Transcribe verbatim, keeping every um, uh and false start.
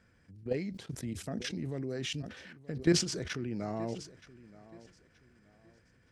wait the function evaluation, and this is actually now